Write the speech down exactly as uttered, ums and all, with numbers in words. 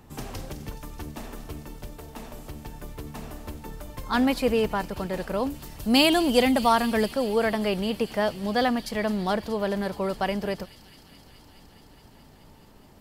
அண்மை செய்தியை பார்த்துக் கொண்டிருக்கிறோம். மேலும் இரண்டு வாரங்களுக்கு ஊரடங்கை நீட்டிக்க முதலமைச்சரிடம் மருத்துவ வல்லுநர் குழு பரிந்துரை